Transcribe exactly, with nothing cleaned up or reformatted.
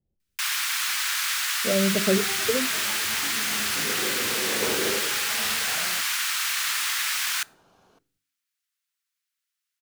يعني تخيل كده.